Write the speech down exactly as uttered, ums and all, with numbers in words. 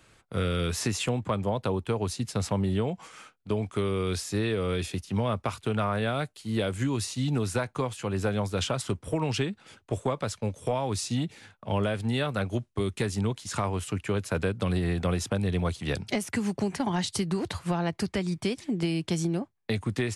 euh, cessions, points de vente à hauteur aussi de cinq cents millions. Donc euh, c'est euh, effectivement un partenariat qui a vu aussi nos accords sur les alliances d'achat se prolonger. Pourquoi ? Parce qu'on croit aussi en l'avenir d'un groupe Casino qui sera restructuré de sa dette dans les, dans les semaines et les mois qui viennent. Est-ce que vous comptez en racheter d'autres, voire la totalité des casinos ? Écoutez,